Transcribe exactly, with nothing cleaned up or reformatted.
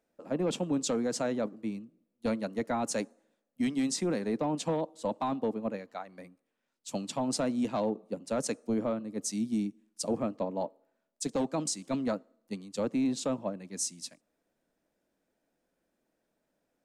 喺呢個充滿罪嘅世界入面，讓人嘅價值遠遠超離你當初所頒布俾我哋嘅誡命。從創世以後，人就一直背向你嘅旨意，走向墮落，直到今時今日，仍然做一啲傷害你嘅事情。